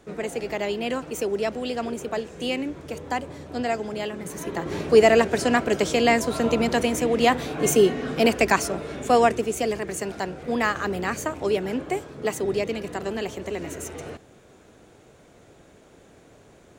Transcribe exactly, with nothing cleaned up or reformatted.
Me parece que Carabineros y Seguridad Pública Municipal tienen que estar donde la comunidad los necesita. Cuidar a las personas, protegerlas en sus sentimientos de inseguridad y sí, en este caso, fuegos artificiales representan una amenaza, obviamente, la seguridad tiene que estar donde la gente la necesite.